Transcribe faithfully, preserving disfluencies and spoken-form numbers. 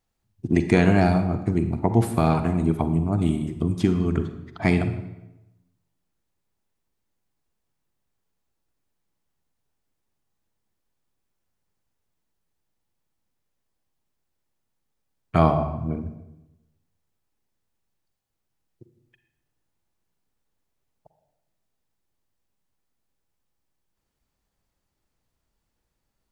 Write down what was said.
liệt kê nó ra cái việc mà có buffer để mà dự phòng cho nó thì vẫn chưa được hay lắm. Ờ, ừ.